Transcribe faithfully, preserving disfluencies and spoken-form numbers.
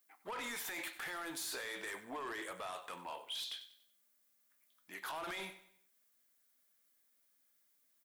What do you think parents say they worry about the most? The economy?